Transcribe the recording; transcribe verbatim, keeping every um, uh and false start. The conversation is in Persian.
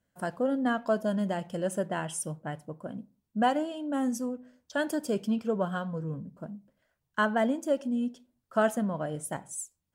تفکر نقادانه در کلاس درس صحبت بکنیم. برای این منظور چند تا تکنیک رو با هم مرور میکنیم. اولین تکنیک کارت مقایسه است.